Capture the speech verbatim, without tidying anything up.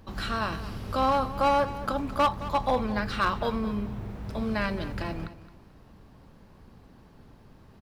ค่ะก็ก็ก็ก็ก็อมนะคะอมอมนานเหมือนกัน